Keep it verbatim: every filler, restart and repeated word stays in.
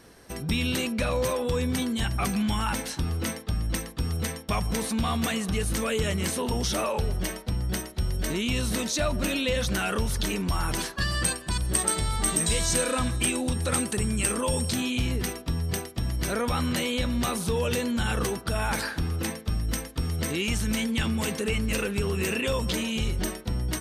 Били головой меня об мат. Папу с мамой с детства я не слушал, изучал прилежно русский мат. Вечером и утром тренировки, рваные мозоли на руках. Из меня мой тренер вил веревки.